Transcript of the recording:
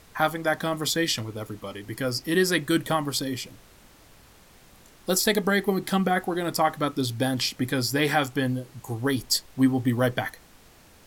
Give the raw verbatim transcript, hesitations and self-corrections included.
having that conversation with everybody, because it is a good conversation. Let's take a break. When we come back, we're going to talk about this bench because they have been great. We will be right back.